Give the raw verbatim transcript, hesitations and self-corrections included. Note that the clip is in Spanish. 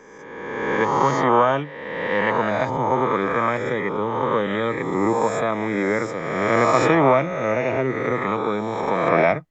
Después igual me comentaste un poco por el tema este de que tuvo un poco de miedo que tu grupo sea muy diverso. Me pasó igual, la verdad que es algo que creo que no podemos controlar.